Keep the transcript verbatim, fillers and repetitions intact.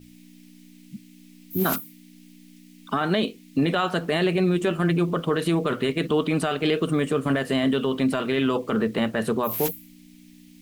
ना। हाँ नहीं, निकाल सकते हैं, लेकिन म्यूचुअल फंड के ऊपर थोड़ी सी वो करती है कि दो तीन साल के लिए कुछ म्यूचुअल फंड ऐसे हैं जो दो तीन साल के लिए लॉक कर देते हैं पैसे को आपको।